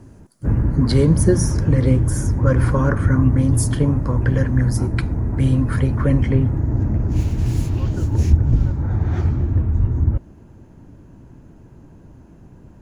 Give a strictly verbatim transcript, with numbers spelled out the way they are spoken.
James's lyrics were far from mainstream popular music, being frequently